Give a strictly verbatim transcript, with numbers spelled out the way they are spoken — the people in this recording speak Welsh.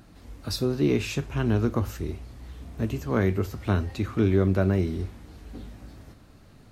Os fyddi eisiau paned o goffi, wna i ddweud wrth y plant i chwilio amdana i.